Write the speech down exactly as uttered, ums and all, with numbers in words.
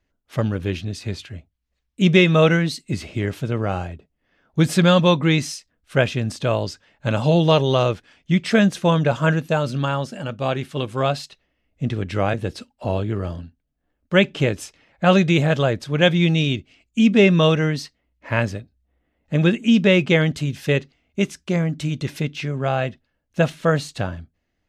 from Revisionist History. eBay Motors is here for the ride. With some elbow grease, fresh installs, and a whole lot of love, you transformed one hundred thousand miles and a body full of rust into a drive that's all your own. Brake kits, L E D headlights, whatever you need, eBay Motors has it. And with eBay Guaranteed Fit, it's guaranteed to fit your ride the first time.